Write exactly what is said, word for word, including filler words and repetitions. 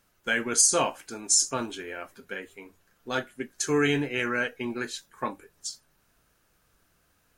They were soft and spongy after baking, like Victorian-era English crumpets.